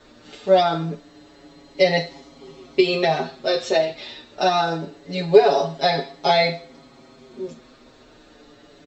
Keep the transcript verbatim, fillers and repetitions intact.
from anathema, let's say, um, you will. I, I